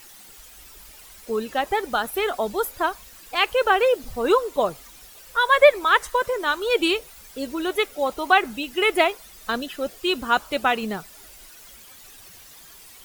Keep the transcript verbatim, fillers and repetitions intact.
কলকাতার বাসের অবস্থা একেবারেই ভয়ঙ্কর। আমাদের মাঝপথে নামিয়ে দিয়ে এগুলো যে কতবার বিগড়ে যায় আমি সত্যি ভাবতে পারি না।